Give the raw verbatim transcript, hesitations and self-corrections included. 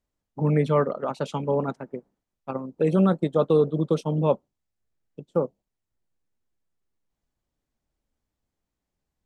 ঘূর্ণিঝড় আসার সম্ভাবনা থাকে। কারণ তো এই জন্য আর কি, যত দ্রুত সম্ভব, বুঝছো।